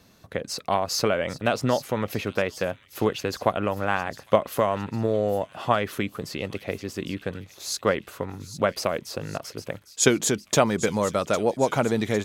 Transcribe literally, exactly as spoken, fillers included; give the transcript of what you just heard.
markets are slowing, and that's not from official data, for which there's quite a long lag, but from more high-frequency indicators that you can scrape from websites and that sort of thing. So, so tell me a bit more about that. What what kind of indicators